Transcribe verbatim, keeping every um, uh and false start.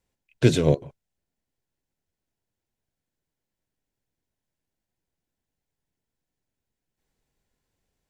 그죠.